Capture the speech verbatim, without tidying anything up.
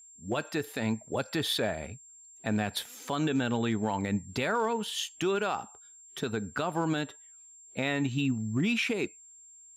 what to think, what to say, and that's fundamentally wrong. And Darrow stood up to the government, and he reshaped